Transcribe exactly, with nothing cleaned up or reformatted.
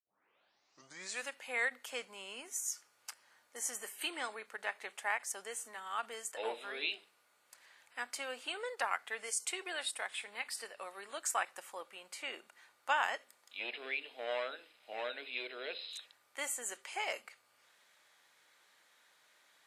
These are the paired kidneys. This is the female reproductive tract, so this knob is the ovary. ovary. Now, to a human doctor, this tubular structure next to the ovary looks like the fallopian tube, but... Uterine horn, horn of uterus. This is a pig.